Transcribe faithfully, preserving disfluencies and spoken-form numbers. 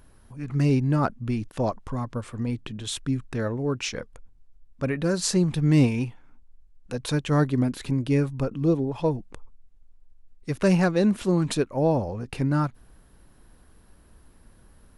It may not be thought proper for me to dispute their lordship, but it does seem to me that such arguments can give but little hope. If they have influence at all, it cannot